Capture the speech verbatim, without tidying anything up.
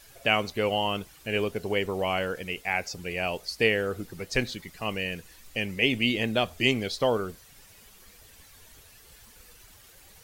Downs go on and they look at the waiver wire and they add somebody else there who could potentially could come in and maybe end up being the starter.